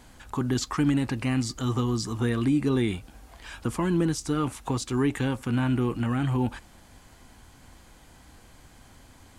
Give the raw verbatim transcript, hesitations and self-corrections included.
could discriminate against those there legally. The Foreign Minister of Costa Rica, Fernando Naranjo,